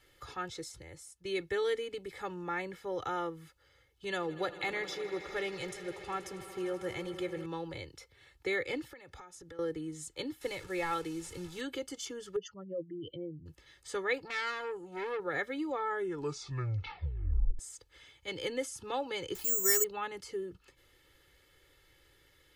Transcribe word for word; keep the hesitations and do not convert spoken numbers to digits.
consciousness, the ability to become mindful of, you know, what energy we're putting into the quantum field at any given moment. There are infinite possibilities, infinite realities, and you get to choose which one you'll be in. So right now, you're wherever you are, you're listening. And in this moment, if you really wanted to